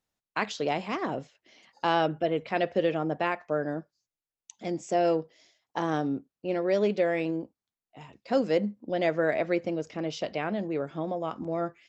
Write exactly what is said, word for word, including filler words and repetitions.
Actually, I have, um, but had kind of put it on the back burner. And so, um, you know, really during uh, COVID, whenever everything was kind of shut down and we were home a lot more,